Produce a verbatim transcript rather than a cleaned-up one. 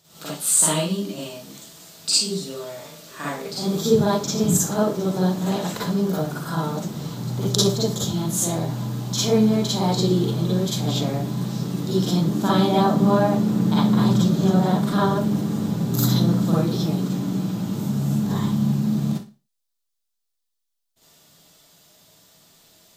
but signing in to your heart. And if you like today's quote, you'll love my upcoming book called The Gift of Cancer, Turn Your Tragedy into a Treasure. You can find out more at I can heal dot com. I look forward to hearing from you. Bye.